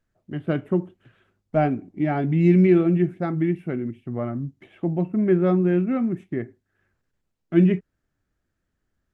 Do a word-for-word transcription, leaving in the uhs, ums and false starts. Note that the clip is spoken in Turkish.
Mesela çok ben yani bir yirmi yıl önce falan biri söylemişti bana. Psikopatın mezarında yazıyormuş ki önce